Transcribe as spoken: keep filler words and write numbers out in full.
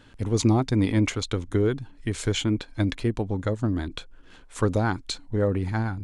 It was not in the interest of good, efficient, and capable government, for that we already had.